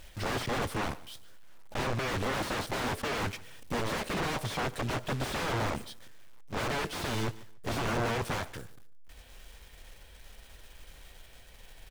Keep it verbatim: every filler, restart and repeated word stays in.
Joyce uniforms. On board U S S Valley Forge, the executive officer conducted the ceremonies. Weather at sea is an unknown factor.